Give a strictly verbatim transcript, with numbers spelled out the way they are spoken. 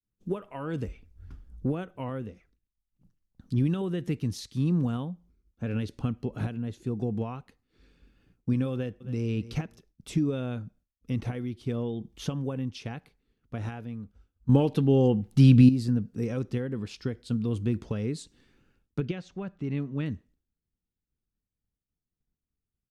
What are they? What are they? You know that they can scheme well. Had a nice punt, had a nice field goal block. We know that they kept Tua and Tyreek Hill somewhat in check by having multiple D Bs in the out there to restrict some of those big plays. But guess what? They didn't win.